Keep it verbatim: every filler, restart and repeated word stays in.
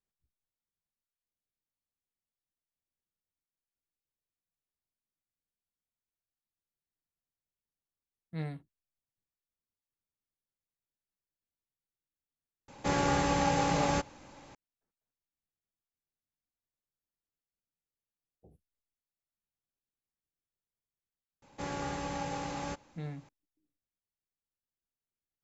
امم. اه. امم.